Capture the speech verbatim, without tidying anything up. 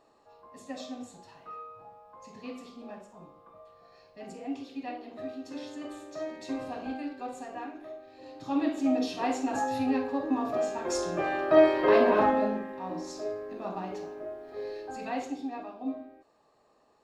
ist der schlimmste Teil. Sie dreht sich niemals um. Wenn sie endlich wieder an ihrem Küchentisch sitzt, die Tür verriegelt, Gott sei Dank, trommelt sie mit schweißnassen Fingerkuppen auf das Wachstuch. Einatmen, aus, immer weiter. Sie weiß nicht mehr warum.